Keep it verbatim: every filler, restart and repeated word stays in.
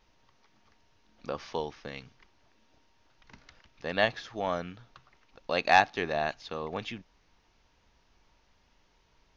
the full thing. The next one, like after that, so once you